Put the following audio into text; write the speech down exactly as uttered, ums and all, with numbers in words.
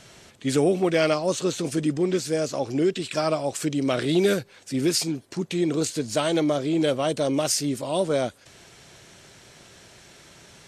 Diese hochmoderne Ausrüstung für die Bundeswehr ist auch nötig, gerade auch für die Marine. Sie wissen, Putin rüstet seine Marine weiter massiv auf. Er